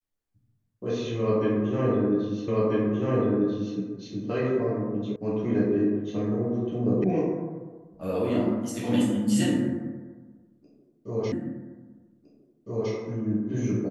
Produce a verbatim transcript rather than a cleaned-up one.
Ouais, si je me rappelle bien, il avait dit, si je me rappelle bien, il avait dit c'est c'est tarif, hein. Il avait dit qu'en tout, il a payé plus de cinq mille euros pour tout. On a payé tout, hein. Ah bah oui, hein. C'était combien? C'était une dizaine? Ouais, je, ouais, je- plus, plus, je pense.